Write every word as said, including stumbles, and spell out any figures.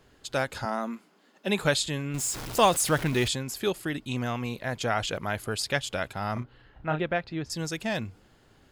dot com. Any questions, thoughts, recommendations, feel free to email me at josh at my first sketch dot com, and I'll get back to you as soon as I can.